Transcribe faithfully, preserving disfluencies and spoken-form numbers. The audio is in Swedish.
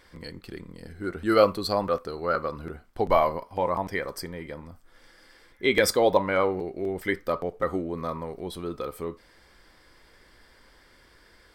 kring hur Juventus har handlat det och även hur Pogba har hanterat sin egen, egen skada med att flytta på operationen och, och så vidare. För